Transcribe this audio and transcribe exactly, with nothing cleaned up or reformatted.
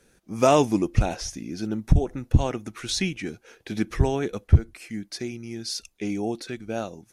Valvuloplasty is an important part of the procedure to deploy a percutaneous aortic valve.